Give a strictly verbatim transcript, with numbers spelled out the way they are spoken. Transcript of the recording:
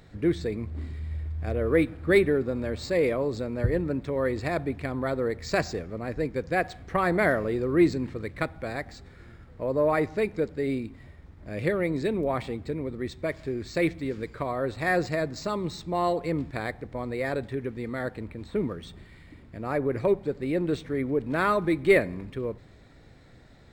producing at a rate greater than their sales, and their inventories have become rather excessive. And I think that that's primarily the reason for the cutbacks, although I think that the uh, hearings in Washington with respect to safety of the cars has had some small impact upon the attitude of the American consumers. And I would hope that the industry would now begin to